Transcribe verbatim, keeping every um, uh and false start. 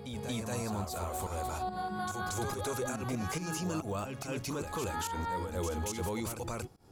I Diamonds Are Forever. Dwupłytowy album Katie Melua Ultimate Collection pełen przebojów oparty